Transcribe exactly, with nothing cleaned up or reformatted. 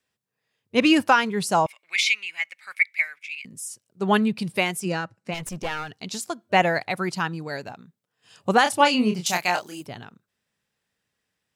Maybe you find yourself wishing you had the perfect pair of jeans, the one you can fancy up, fancy down, and just look better every time you wear them. Well, that's why you need to check out Lee Denim.